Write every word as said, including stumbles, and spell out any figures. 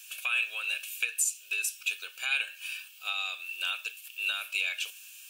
find one that fits this particular pattern, um, not the not the actual